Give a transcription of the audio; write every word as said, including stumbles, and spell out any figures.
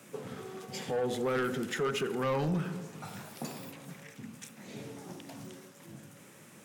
Paul's letter to the church at Rome.